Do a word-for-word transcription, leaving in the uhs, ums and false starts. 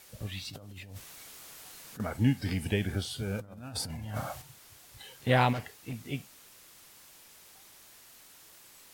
positie dan Dijon. Maar hij heeft nu drie verdedigers uh, ja. naast hem. Ja, ja maar ik... ik